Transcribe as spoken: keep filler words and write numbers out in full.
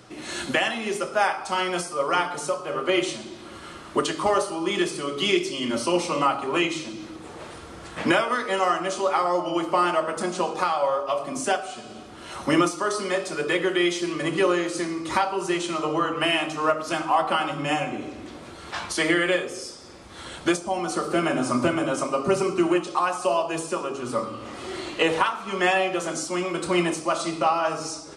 Vanity is the fact tying us to the rack of self-deprivation, which of course will lead us to a guillotine, a social inoculation. Never in our initial hour will we find our potential power of conception. We must first admit to the degradation, manipulation, capitalization of the word man to represent our kind of humanity. So here it is. This poem is for feminism, feminism, the prism through which I saw this syllogism. If half humanity doesn't swing between its fleshy thighs,